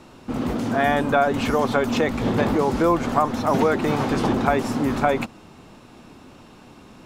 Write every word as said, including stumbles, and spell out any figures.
And uh, you should also check that your bilge pumps are working just in case you take